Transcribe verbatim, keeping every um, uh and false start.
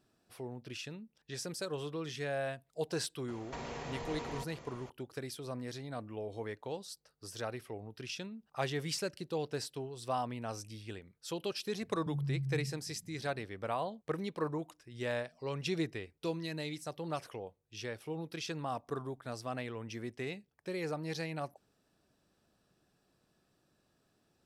Flow Nutrition, že jsem se rozhodl, že otestuju několik různých produktů, které jsou zaměřeny na dlouhověkost z řady Flow Nutrition a že výsledky toho testu s vámi nasdílím. Jsou to čtyři produkty, které jsem si z té řady vybral. První produkt je Longevity. To mě nejvíc na tom nadchlo, že Flow Nutrition má produkt nazvaný Longevity, který je zaměřený na